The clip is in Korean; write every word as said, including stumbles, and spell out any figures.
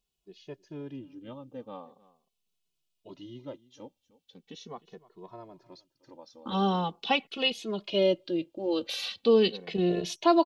근데 시애틀이 유명한 데가 어디가 있죠? 전 피시마켓 그거 하나만 들어서 들어봤어가지고. 아, 파이크 플레이스 마켓도 있고, 또 네네. 그 스타벅